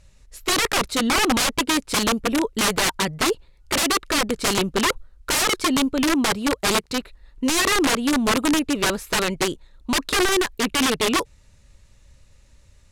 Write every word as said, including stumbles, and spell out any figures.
స్థిర ఖర్చుల్లో మార్టిగేజ్ చెల్లింపులు లేదా అద్దె, క్రెడిట్ కార్డు చెల్లింపులు, కారు చెల్లింపులు మరియు ఎలక్ట్రిక్, నీరు మరియు మురుగునీటి వ్యవస్థ వంటి ముఖ్యమైన యుటిలిటీలు.